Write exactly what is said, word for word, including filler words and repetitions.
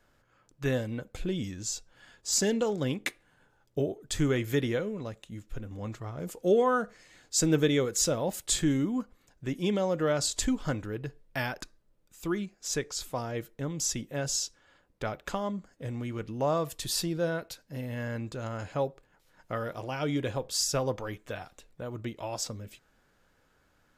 then please send a link or to a video like you've put in OneDrive, or send the video itself to the email address two hundred at three sixty-five m c s dot com, and we would love to see that and uh, help or allow you to help celebrate that. That would be awesome if you